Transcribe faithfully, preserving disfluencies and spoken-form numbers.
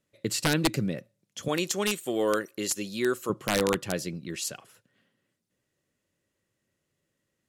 It's time to commit. twenty twenty-four is the year for prioritizing yourself.